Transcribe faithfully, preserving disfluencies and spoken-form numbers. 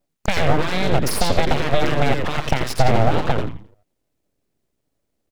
Hey, Ryan, it's so good to have you on my podcast today. Welcome.